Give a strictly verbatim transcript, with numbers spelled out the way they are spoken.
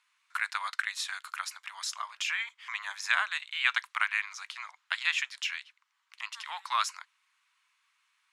открытого открытия как раз на привоз Славы Джей. Меня взяли, и я так параллельно закинул. А я еще диджей. И они такие: о, классно.